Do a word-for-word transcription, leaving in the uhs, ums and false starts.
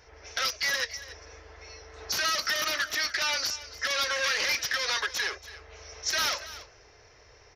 I don't get it. So girl number two comes, girl number one hates girl number two. So